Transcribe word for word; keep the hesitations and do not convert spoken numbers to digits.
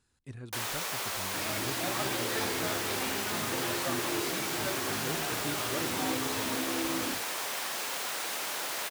It has been practiced upon us in this most of these